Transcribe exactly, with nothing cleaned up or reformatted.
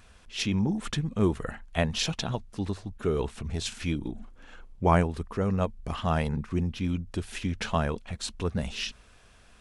She moved him over and shut out the little girl from his view, while the grown-up behind renewed the futile explanation.